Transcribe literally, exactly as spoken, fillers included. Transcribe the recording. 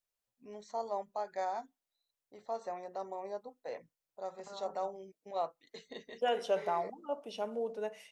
no salão pagar e fazer a unha da mão e a do pé, pra ver se já dá Ah, um, um up. já, já dá um up, já muda, né?